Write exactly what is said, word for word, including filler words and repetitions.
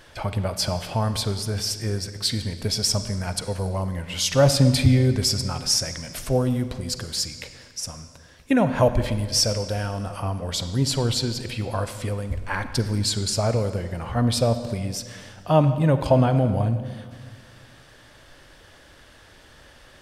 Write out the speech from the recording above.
talking about self-harm. So is this is, excuse me, if this is something that's overwhelming or distressing to you, this is not a segment for you. Please go seek some, you know, help if you need to settle down, um, or some resources. If you are feeling actively suicidal or that you're going to harm yourself, please, um, you know, call nine one one.